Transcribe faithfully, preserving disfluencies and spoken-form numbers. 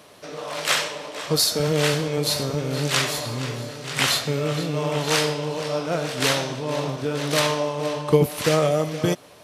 حسین حسین حسین گفتم